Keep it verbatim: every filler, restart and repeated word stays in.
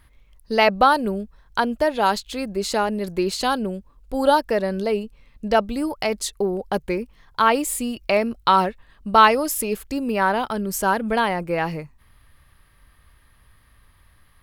ਲੈਬਾਂ ਨੂੰ ਅੰਤਰਰਾਸ਼ਟਰੀ ਦਿਸ਼ਾ ਨਿਰਦੇਸ਼ਾਂ ਨੂੰ ਪੂਰਾ ਕਰਨ ਲਈ ਡਬਲਿਊ ਐੱਚ ਓ ਅਤੇ ਆਈ C M R bio safety ਮਿਆਰਾਂ ਅਨੁਸਾਰ ਬਣਾਇਆ ਗਿਆ ਹੈ।